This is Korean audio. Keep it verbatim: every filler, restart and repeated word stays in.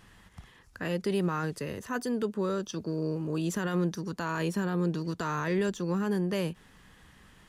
그러니까 애들이 막 이제 사진도 보여주고 뭐 이 사람은 누구다, 이 사람은 누구다 알려주고 하는데